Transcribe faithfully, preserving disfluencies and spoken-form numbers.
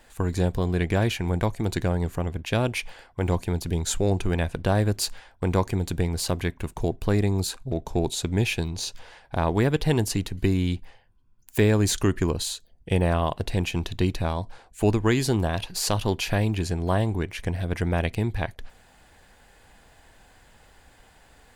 For example, in litigation, when documents are going in front of a judge, when documents are being sworn to in affidavits, when documents are being the subject of court pleadings or court submissions, uh, we have a tendency to be fairly scrupulous in our attention to detail for the reason that subtle changes in language can have a dramatic impact.